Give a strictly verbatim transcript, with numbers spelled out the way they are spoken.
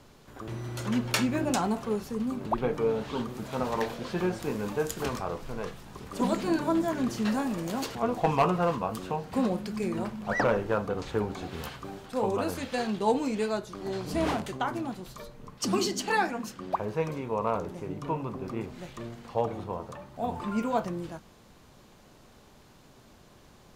아니 미백은 안 아파요, 선생님? 미백은 좀 불편하거나 혹시 싫을 수 있는데 쓰면 바로 편해요. 저 같은 환자는 진상이에요? 아니 겁 많은 사람 많죠. 그럼 어떻게 해요? 아까 얘기한 대로 재우직이요. 저 어렸을 때는 너무 이래가지고 선생님한테 딱이 맞았었어요. 정신 차려 이러면서. 잘생기거나 이렇게 네. 이쁜 분들이 네. 더 무서워하더라고요. 어 위로가 됩니다.